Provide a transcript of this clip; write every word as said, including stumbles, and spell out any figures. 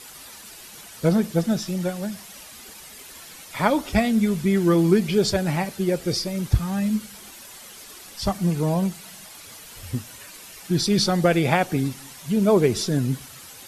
Doesn't it, doesn't it seem that way? How can you be religious and happy at the same time? Something's wrong. You see somebody happy, you know they sinned.